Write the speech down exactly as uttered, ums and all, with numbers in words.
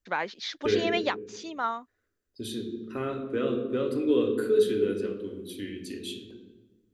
是吧？是不是对因为氧对对，气吗？就是它不要不要通过科学的角度去解释。